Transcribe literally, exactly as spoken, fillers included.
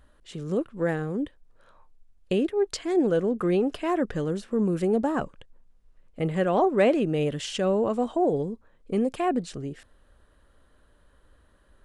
She looked round. Eight or ten little green caterpillars were moving about, and had already made a show of a hole in the cabbage leaf.